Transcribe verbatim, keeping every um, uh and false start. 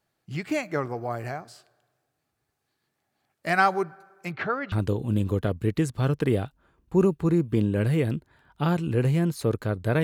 You can't go to the White House. And I would encourage ᱟᱫᱚ ᱩᱱᱤ ᱜᱚᱴᱟ ᱵᱨᱤᱴᱤᱥ ᱵᱷᱟᱨᱚᱛ ᱨᱮᱭᱟᱜ ᱯᱩᱨᱟᱹᱯᱩᱨᱤ ᱵᱤᱱ ᱞᱟᱹᱲᱦᱟᱹᱭᱟᱱ ᱟᱨ ᱞᱟᱹᱲᱦᱟᱹᱭᱟᱱ ᱥᱚᱨᱠᱟᱨ ᱫᱟᱨᱟᱭ